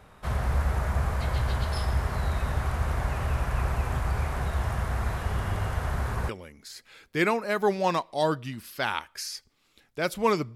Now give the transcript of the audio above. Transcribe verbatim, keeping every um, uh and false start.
They don't ever want to argue facts. That's one of the